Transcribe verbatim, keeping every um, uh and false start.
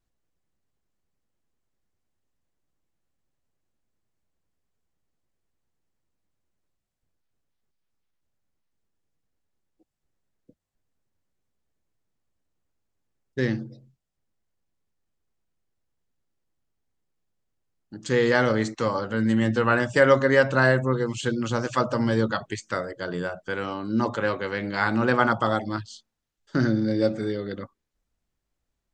Sí, sí, ya lo he visto. El rendimiento. El Valencia lo quería traer porque nos nos hace falta un mediocampista de calidad, pero no creo que venga. No le van a pagar más. Ya te digo que no.